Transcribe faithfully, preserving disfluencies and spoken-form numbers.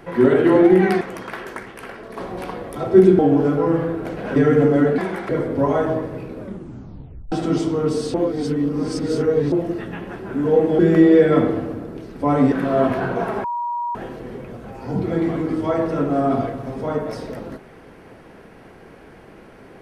You ready, Jordan? Happy to or whatever here in America. We have pride. Sisters were so Israel. We all will be uh, fighting. Uh, hope to make a good fight and uh, a fight.